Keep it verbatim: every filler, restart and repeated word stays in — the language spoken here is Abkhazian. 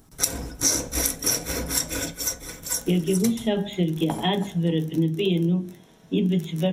Иагьа ус акәзаргьы, аӡбара бнапы иану, ибыӡбаша